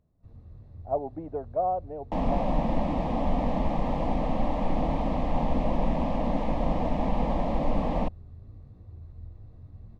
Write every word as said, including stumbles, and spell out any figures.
I will be their God, and they'll be mine.